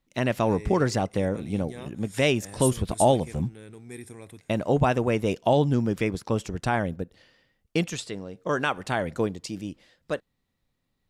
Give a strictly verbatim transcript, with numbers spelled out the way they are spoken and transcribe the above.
N F L reporters out there, you know, McVay's close with all of them. And, oh, by the way, they all knew McVay was close to retiring. But interestingly, or not retiring, going to T V. But